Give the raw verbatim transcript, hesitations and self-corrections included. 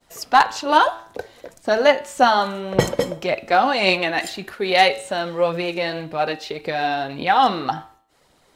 spatula. So let's um, get going and actually create some raw vegan butter chicken. Yum!